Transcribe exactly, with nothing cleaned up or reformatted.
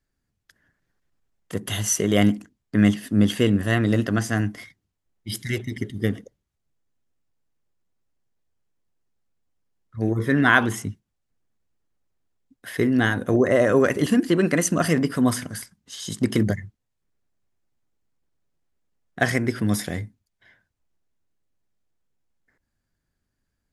تحس يعني من الف- من الفيلم، فاهم؟ اللي انت مثلا تشتري تيكت وكده. هو فيلم عبثي. فيلم عب... هو... هو الفيلم تقريبا كان اسمه اخر ديك في مصر اصلا، مش ديك البر. اخر ديك في مصر، اهي.